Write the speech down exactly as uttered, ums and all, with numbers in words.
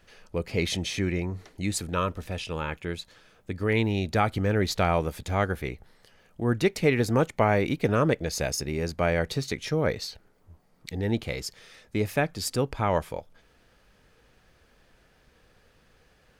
location shooting, use of non-professional actors, the grainy documentary style of the photography were dictated as much by economic necessity as by artistic choice. In any case, the effect is still powerful.